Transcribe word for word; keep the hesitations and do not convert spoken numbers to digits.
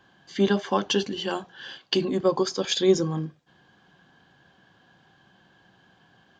vieler Fortschrittlicher gegenüber Gustav Stresemann.